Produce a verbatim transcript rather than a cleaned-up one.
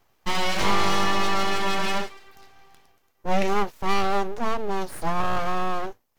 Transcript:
We have found the Messiah.